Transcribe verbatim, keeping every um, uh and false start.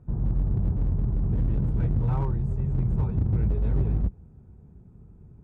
Maybe it's like Lowry seasoning salt, you put it in everything.